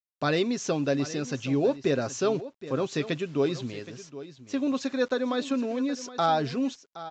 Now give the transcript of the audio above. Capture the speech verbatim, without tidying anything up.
Para a emissão da licença de operação, foram cerca de dois meses. Segundo o secretário Márcio Nunes, a Junção